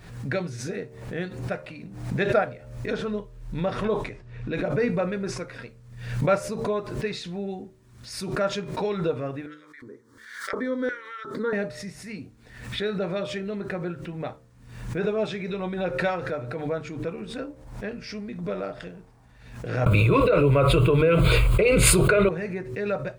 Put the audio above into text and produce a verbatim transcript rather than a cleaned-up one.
גם זה אין תקין. דתניא, יש לנו מחלוקת לגבי במה מסככים. בסוכות תשבו סוכה של כל דבר, דברי רבי מאיר. רבי אומר, התנאי הבסיסי של דבר שאינו מקבל טומאה, ודבר שגידלו מן הקרקע, וכמובן שהוא תלוש, זהו, אין שום מגבלה אחרת. רבי יהודה לעומת זאת אומר, אין סוכה נוהגת אלא